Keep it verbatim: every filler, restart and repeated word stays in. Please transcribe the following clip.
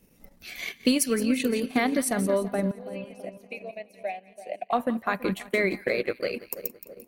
These were usually hand-assembled by Mullins and Spiegelman's friends and often packaged very creatively.